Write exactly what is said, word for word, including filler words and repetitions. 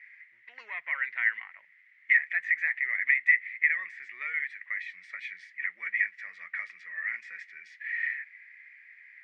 blew up our entire model. Yeah, that's exactly right. I mean, it, did, it answers loads of questions such as, you know, were Neanderthals our cousins or our ancestors?